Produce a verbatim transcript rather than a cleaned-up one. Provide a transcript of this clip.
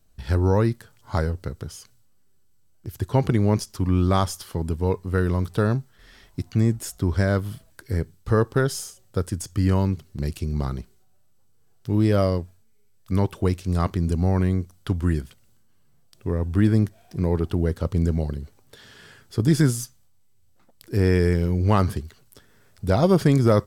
heroic higher purpose. If the company wants to last for the vo- very long term, it needs to have a purpose that it's beyond making money. We are not waking up in the morning to breathe. We are breathing in order to wake up in the morning. So this is uh, one thing. The other thing that